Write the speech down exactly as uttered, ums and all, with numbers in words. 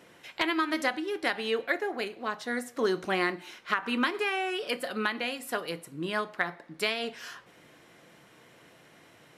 And I'm on the W W or the Weight Watchers Flu Plan. Happy Monday. It's Monday, so it's meal prep day.